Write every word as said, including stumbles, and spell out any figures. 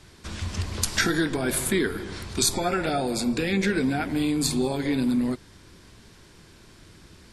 triggered by fear. The spotted owl is endangered, and that means logging in the north